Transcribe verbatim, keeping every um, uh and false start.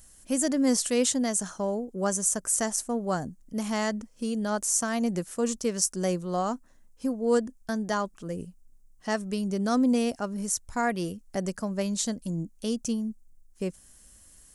His administration as a whole was a successful one, and had he not signed the Fugitive Slave Law, he would undoubtedly have been the nominee of his party at the convention in eighteen fifty.